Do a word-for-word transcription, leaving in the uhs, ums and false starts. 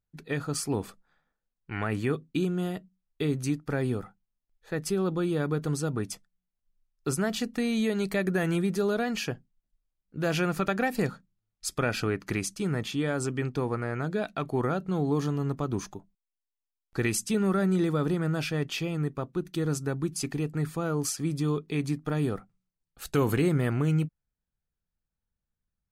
Эхо слов. «Мое имя Эдит Прайор. Хотела бы я об этом забыть». «Значит, ты ее никогда не видела раньше? Даже на фотографиях?» спрашивает Кристина, чья забинтованная нога аккуратно уложена на подушку. Кристину ранили во время нашей отчаянной попытки раздобыть секретный файл с видео Эдит Прайор. В то время мы не